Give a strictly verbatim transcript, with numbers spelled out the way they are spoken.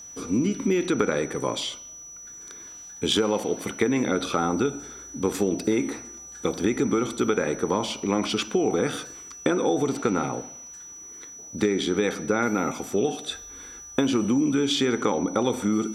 niet meer te bereiken was. Zelf op verkenning uitgaande bevond ik dat Wickenburg te bereiken was langs de spoorweg en over het kanaal. Deze weg daarna gevolgd en zodoende circa om elf uur